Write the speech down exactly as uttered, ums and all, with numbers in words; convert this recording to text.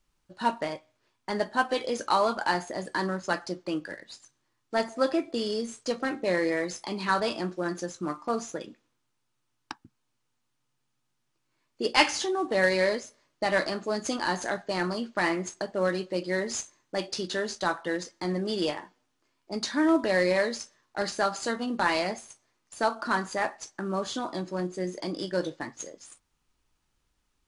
the puppet, and the puppet is all of us as unreflective thinkers. Let's look at these different barriers and how they influence us more closely. The external barriers that are influencing us are family, friends, authority figures like teachers, doctors, and the media. Internal barriers are self-serving bias, self-concept, emotional influences, and ego defenses.